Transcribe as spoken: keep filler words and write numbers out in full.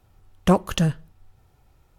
Doctor.